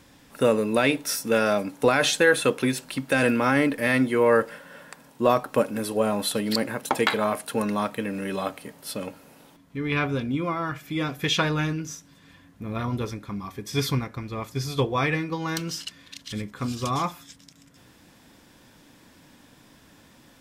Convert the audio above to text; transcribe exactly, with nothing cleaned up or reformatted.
the lights, the flash there, so please keep that in mind, and your lock button as well, so you might have to take it off to unlock it and relock it. So here we have the Neewer Fiat fisheye lens. No, that one doesn't come off. It's this one that comes off. This is the wide angle lens, and it comes off.